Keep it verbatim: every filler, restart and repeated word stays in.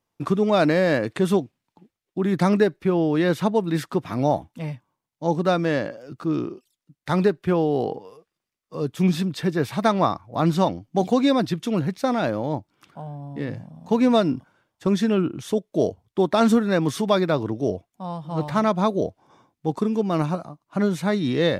그동안에 계속 우리 당대표의 사법 리스크 방어, 네. 어, 그 다음에 그 당대표 어, 중심 체제 사당화, 완성, 뭐 거기에만 집중을 했잖아요. 어... 예. 거기만 정신을 쏟고 또 딴소리 내면 수박이다 그러고 어허. 탄압하고 뭐 그런 것만 하, 하는 사이에